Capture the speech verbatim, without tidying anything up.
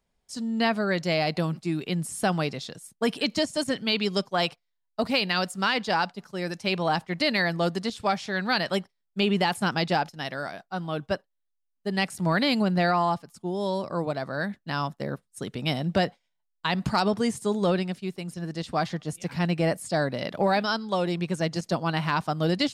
It's never a day I don't do in some way dishes. Like it just doesn't maybe look like, okay, now it's my job to clear the table after dinner and load the dishwasher and run it. Like maybe that's not my job tonight or uh, unload. But the next morning when they're all off at school or whatever, now they're sleeping in, but I'm probably still loading a few things into the dishwasher just yeah. to kind of get it started. Or I'm unloading because I just don't want to half unload a dish